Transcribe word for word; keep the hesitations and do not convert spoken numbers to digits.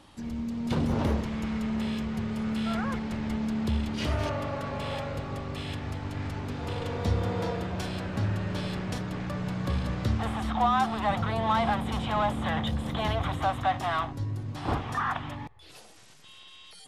Squad, we got a green light on C T O S search. Scanning for suspect now.